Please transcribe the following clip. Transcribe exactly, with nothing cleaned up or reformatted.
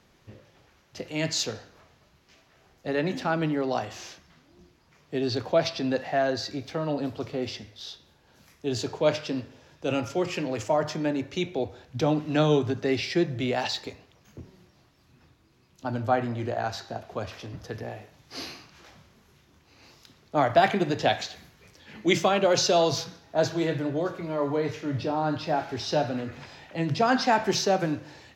to answer at any time in your life. It is a question that has eternal implications. It is a question that unfortunately far too many people don't know that they should be asking. I'm inviting you to ask that question today. All right, back into the text. We find ourselves, as we have been working our way through John chapter seven. And, and John chapter seven